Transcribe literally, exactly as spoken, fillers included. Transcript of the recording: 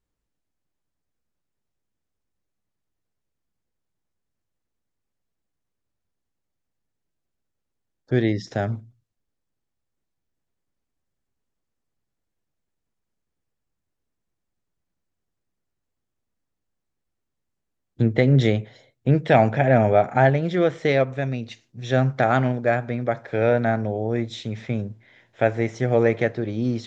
Turista. Entendi. Então, caramba, além de você, obviamente, jantar num lugar bem bacana à noite, enfim, fazer esse rolê que é turístico.